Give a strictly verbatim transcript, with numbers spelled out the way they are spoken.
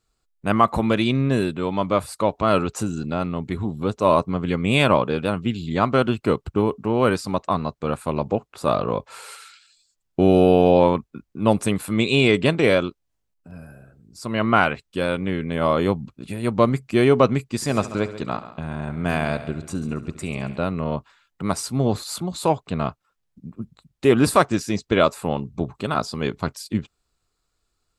när man kommer in i det och man börjar skapa den här rutinen och behovet av att man vill göra mer av det, den viljan börjar dyka upp, då, då är det som att annat börjar falla bort så här. Och, och någonting för min egen del eh, som jag märker nu när jag, jobb, jag jobbar mycket, jag har jobbat mycket senaste veckorna eh, med rutiner och beteenden och de här små, små sakerna, delvis faktiskt inspirerat från boken här som är faktiskt ut